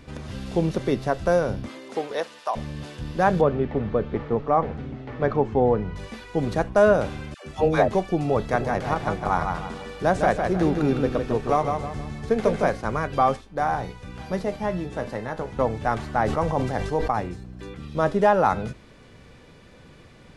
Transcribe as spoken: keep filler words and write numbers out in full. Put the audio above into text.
คุมสปีดชัตเตอร์คุม f stop ด้านบนมีปุ่มเปิดปิดตัวกล้องไมโครโฟนปุ่มชัตเตอร์วงแหวนควบคุมโหมดการถ่ายภาพต่างๆและแฟลชที่ดูกลืนไปกับตัวกล้องซึ่งตรงแฟลชสามารถบัลช์ได้ไม่ใช่แค่ยิงแฟลชใส่หน้าตรงๆตามสไตล์กล้องคอมแพคทั่วไปมาที่ด้านหลัง